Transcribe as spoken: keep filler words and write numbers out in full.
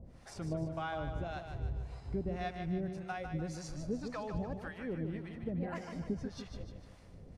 Simone Biles, uh, good to have you here tonight. And this is this is old hat for you. You've been here.